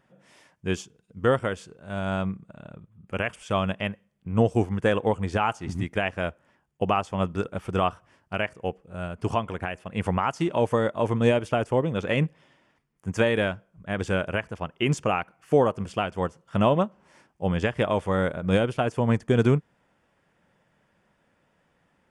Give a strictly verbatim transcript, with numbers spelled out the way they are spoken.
Dus burgers, um, rechtspersonen en non-gouvernementele organisaties, mm-hmm. die krijgen op basis van het verdrag een recht op uh, toegankelijkheid van informatie over, over milieubesluitvorming. Dat is één. Ten tweede hebben ze rechten van inspraak voordat een besluit wordt genomen, om een zegje over milieubesluitvorming te kunnen doen.